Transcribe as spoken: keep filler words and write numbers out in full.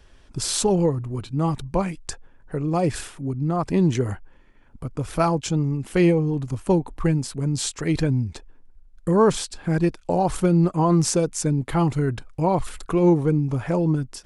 The sword would not bite, her life would not injure, but the falchion failed the folk prince when straitened. Erst had it often onsets encountered, oft cloven the helmet,